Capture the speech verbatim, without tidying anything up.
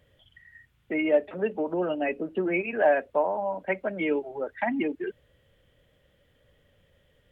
Thì uh, trong cái cuộc đua lần này tôi chú ý là có thấy có nhiều khá nhiều cái